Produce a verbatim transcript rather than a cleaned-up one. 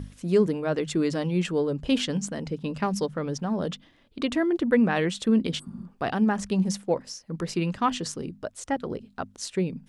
Yielding rather to his unusual impatience than taking counsel from his knowledge, he determined to bring matters to an issue by unmasking his force and proceeding cautiously but steadily up the stream.